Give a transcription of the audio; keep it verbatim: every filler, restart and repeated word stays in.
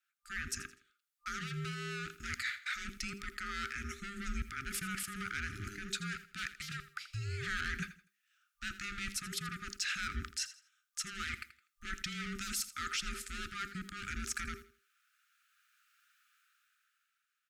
Granted, I don't know, like, how deep it got and who really benefited from it. I didn't look into it, but it appeared that they made some sort of attempt to, like, we're doing this actually for Black people, and it's gonna